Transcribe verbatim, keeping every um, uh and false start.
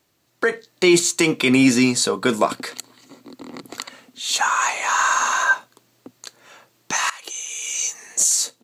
pretty stinking easy, so good luck. Shia Baggins.